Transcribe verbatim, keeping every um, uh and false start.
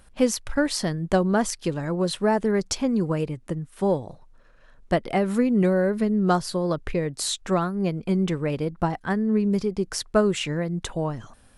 His person, though muscular, was rather attenuated than full, but every nerve and muscle appeared strung and indurated by unremitted exposure and toil.